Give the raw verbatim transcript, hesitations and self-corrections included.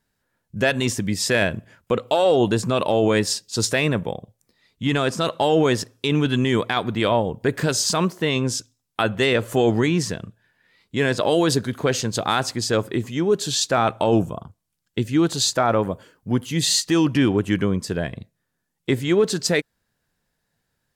That needs to be said. But old is not always sustainable. You know, it's not always in with the new, out with the old, because some things are there for a reason. You know, it's always a good question to ask yourself, if you were to start over, if you were to start over, would you still do what you're doing today? If you were to take